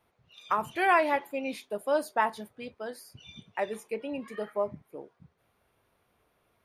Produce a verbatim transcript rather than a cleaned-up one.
After I had finished the first batch of papers, I was getting into the workflow.